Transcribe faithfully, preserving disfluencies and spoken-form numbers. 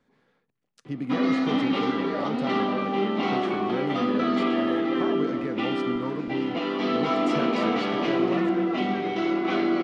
He began his coaching career a long time ago, coached for many years, and probably, again, most notably with Texas, but then left